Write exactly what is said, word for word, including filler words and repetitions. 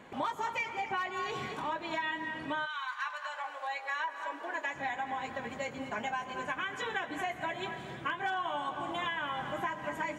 म सचेत नेपाली अभियानमा आबद्ध रहनुभएका सम्पूर्ण दाजुभाइहरूलाई म एकदम हृदयदेखि धन्यवाद दिन चाहन्छु र विशेष गरी हाम्रो पुण्य प्रसाद प्रसाद